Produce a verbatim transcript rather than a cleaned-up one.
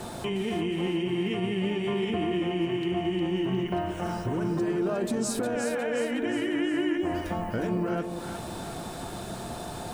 When daylight is fading and wrapped